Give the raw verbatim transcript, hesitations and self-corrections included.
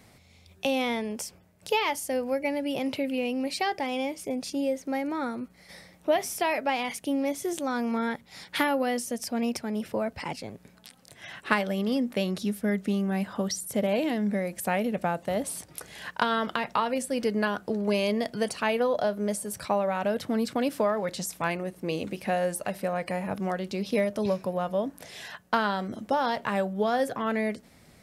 And yeah, so we're going to be interviewing Michelle Dynas, and she is my mom. Let's start by asking Missus Longmont, how was the twenty twenty-four pageant? Hi, Lainey, and thank you for being my host today. I'm very excited about this. Um, I obviously did not win the title of Missus Colorado twenty twenty-four, which is fine with me because I feel like I have more to do here at the local level. Um, but I was honored